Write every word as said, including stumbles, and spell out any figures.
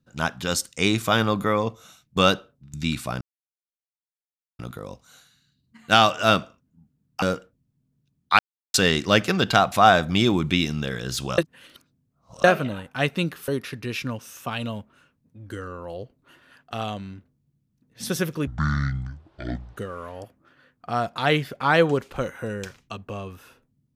Not just a final girl, but the final girl. Now, uh, uh, I would say, like, in the top five, Mia would be in there as well. Definitely. I think very traditional final girl, um, specifically being a girl, uh, I I would put her above